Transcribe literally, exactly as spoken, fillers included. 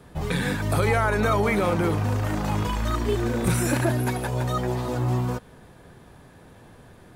Oh, you already know what we gonna do.